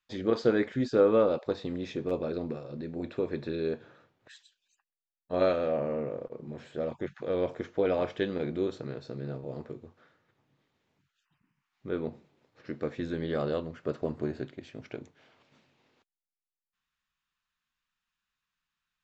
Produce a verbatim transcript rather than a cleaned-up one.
Si je bosse avec lui, ça va. Après, s'il me dit, je sais pas, par exemple, bah, débrouille-toi, fais tes. Ouais, euh, moi, je- alors que je, alors que je pourrais le racheter, le McDo, ça m'é- ça m'énerverait un peu, quoi. Mais bon, je suis pas fils de milliardaire, donc je sais pas trop à me poser cette question, je t'avoue.